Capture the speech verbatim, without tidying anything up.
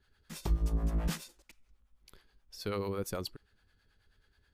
So that sounds pretty